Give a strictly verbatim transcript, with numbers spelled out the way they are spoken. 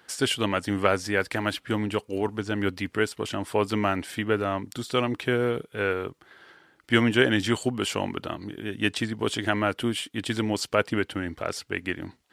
خسته شدم از این وضعیت که همش بیام اینجا قور بزنم یا دیپرس باشم، فاز منفی بدم. دوست دارم که بیام اینجا انرژی خوب به شما بدم، یه چیزی باشه که همه توش یه چیز مثبتی بتونیم پس بگیریم.